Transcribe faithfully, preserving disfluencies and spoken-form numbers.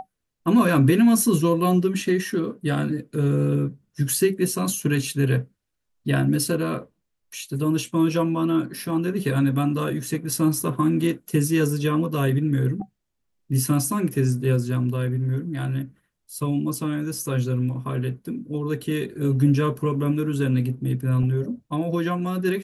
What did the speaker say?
Ama yani benim asıl zorlandığım şey şu, yani e, yüksek lisans süreçleri. Yani mesela işte danışman hocam bana şu an dedi ki hani ben daha yüksek lisansta hangi tezi yazacağımı dahi bilmiyorum. Lisansta hangi tezi yazacağımı dahi bilmiyorum. Yani savunma sanayide stajlarımı hallettim. Oradaki e, güncel problemler üzerine gitmeyi planlıyorum. Ama hocam bana direkt